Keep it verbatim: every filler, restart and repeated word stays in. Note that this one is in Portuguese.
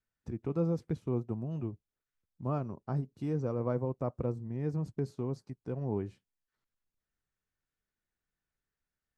entre todas as pessoas do mundo, mano, a riqueza ela vai voltar para as mesmas pessoas que estão hoje.